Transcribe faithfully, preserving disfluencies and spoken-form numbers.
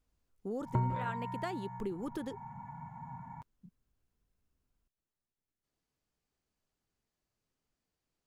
ஊர் திருவிழா அன்னைக்கு தான் இப்படி ஊத்துது.